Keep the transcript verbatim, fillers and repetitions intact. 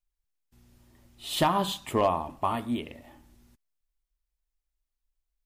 Shastra 八页